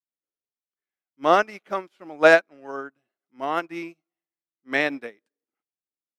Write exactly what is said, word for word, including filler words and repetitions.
Maundy comes from a Latin word, mandi, mandate.